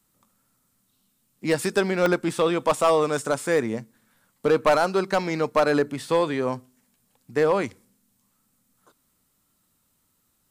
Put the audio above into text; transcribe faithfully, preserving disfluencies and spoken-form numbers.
Y así terminó el episodio pasado de nuestra serie, preparando el camino para el episodio de hoy.